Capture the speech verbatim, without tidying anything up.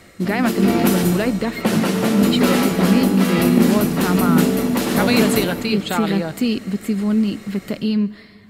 גם אם אתם אולי דווקא מישהו תמיד כדי לראות כמה כמה יצירתי אפשר להיות. יצירתי וצבעוני וטעים